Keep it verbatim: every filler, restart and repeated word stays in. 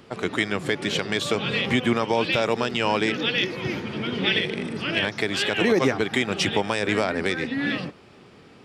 E qui in effetti ci ha messo più di una volta Romagnoli e anche rischiato qualcosa, perché qui non ci può mai arrivare, vedi?